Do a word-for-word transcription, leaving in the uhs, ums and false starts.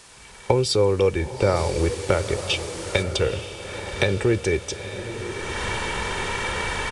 Also loaded down with package. Enter. And read it.